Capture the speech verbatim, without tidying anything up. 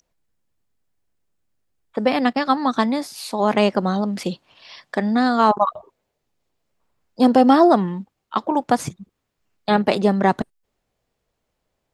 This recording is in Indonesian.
Tapi enaknya kamu makannya sore ke malam sih. Karena kalau nyampe malam, aku lupa sih nyampe jam berapa.